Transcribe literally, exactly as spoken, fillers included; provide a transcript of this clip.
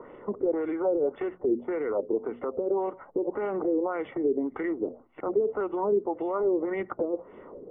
După realizarea acestei cereri a protestatarilor, o putea îngreuna ieșire din criză. În viața adunării populare au venit ca